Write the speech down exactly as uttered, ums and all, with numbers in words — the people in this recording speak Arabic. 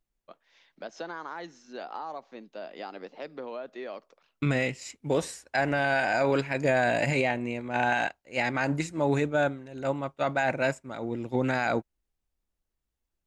بس انا انا عايز اعرف انت يعني بتحب هوايات ايه اكتر؟ ماشي، بص انا اول حاجه، هي يعني ما يعني ما عنديش موهبه من اللي هم بتوع بقى الرسم او الغنى او